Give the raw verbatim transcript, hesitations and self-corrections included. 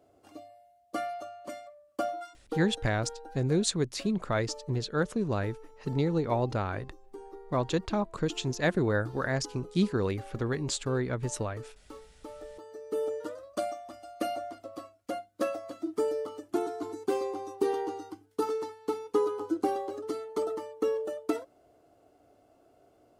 Years passed, and those who had seen Christ in his earthly life had nearly all died, while Gentile Christians everywhere were asking eagerly for the written story of his life.